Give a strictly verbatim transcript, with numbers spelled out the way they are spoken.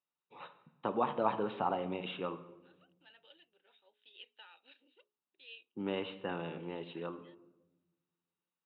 طب واحدة واحدة بس عليا، ماشي يلا. ما انا بقولك بالراحه اهو، في ايه الصعب؟ في ايه؟ ماشي تمام، ماشي يلا.